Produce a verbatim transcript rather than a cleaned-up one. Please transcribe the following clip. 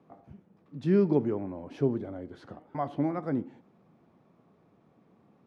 じゅうごびょうの勝負じゃないですか。まあその中に